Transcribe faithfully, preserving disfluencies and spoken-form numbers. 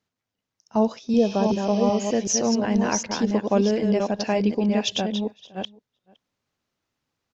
Auch hier war die Voraussetzung eine aktive Rolle in der Verteidigung der Stadt.